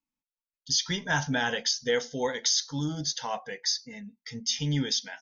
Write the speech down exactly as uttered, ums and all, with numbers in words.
Discrete mathematics therefore excludes topics in continuous mathematics.